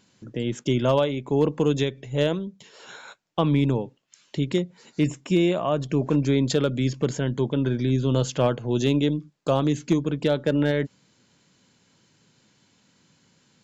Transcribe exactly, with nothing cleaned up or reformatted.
इसके अलावा एक और प्रोजेक्ट है अमीनो, ठीक है, इसके आज टोकन जो इंशाल्लाह बीस परसेंट टोकन रिलीज होना स्टार्ट हो जाएंगे। काम इसके ऊपर क्या करना है,